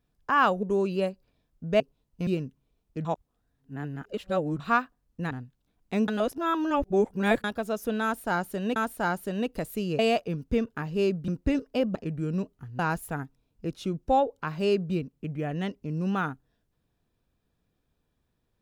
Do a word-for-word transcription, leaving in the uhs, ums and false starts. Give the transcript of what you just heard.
a ahodoɔ yɛ bɛ mmienu edu na na ehwɛ wɔ ha na nkana osam na bo na kasa so na asase ne asase ne kɛse yɛ mpem ahebi mpem eba aduonu anasa ekyipɔw ahebi aduanan enum a